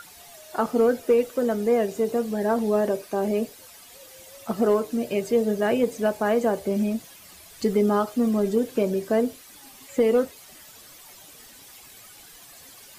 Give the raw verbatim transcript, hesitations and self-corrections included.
अखरोट पेट को लंबे अरसे तक भरा हुआ रखता है। अखरोट में ऐसे ग़िज़ाई अज्जा पाए जाते हैं जो दिमाग में मौजूद केमिकल सेरो